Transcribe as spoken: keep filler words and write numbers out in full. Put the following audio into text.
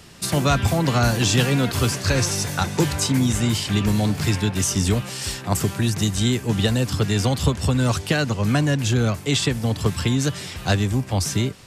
On va apprendre à gérer notre stress, à optimiser les moments de prise de décision. Info Plus dédié au bien-être des entrepreneurs, cadres, managers et chefs d'entreprise. Avez-vous pensé